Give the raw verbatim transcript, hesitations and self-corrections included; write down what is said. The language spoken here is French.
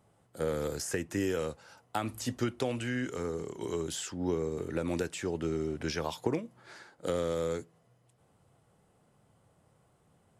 Euh, ça a été euh, un petit peu tendu euh, euh, sous euh, la mandature de, de Gérard Collomb. Euh,